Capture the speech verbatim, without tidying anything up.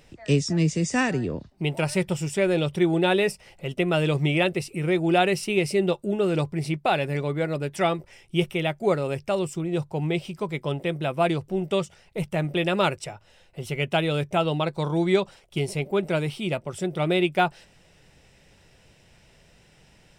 es necesario. Mientras esto sucede en los tribunales, el tema de los migrantes irregulares sigue siendo uno de los principales del gobierno de Trump, y es que el acuerdo de Estados Unidos con México, que contempla varios puntos, está en plena marcha. El secretario de Estado Marco Rubio, quien se encuentra de gira por Centroamérica,